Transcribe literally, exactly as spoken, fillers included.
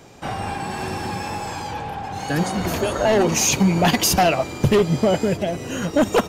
Don't you oh, Max had a big moment there.